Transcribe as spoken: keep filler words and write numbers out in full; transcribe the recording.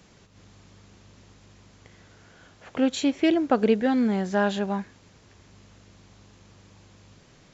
включи фильм погребенные заживо